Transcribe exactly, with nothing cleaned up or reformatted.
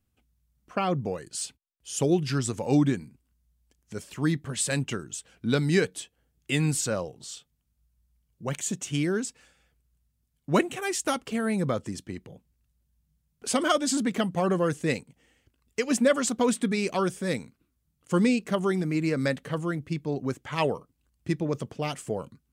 Proud Boys, Soldiers of Odin, The Three Percenters, Lemute, Incels, Wexiteers. When can I stop caring about these people? Somehow this has become part of our thing. It was never supposed to be our thing. For me, covering the media meant covering people with power, people with a platform,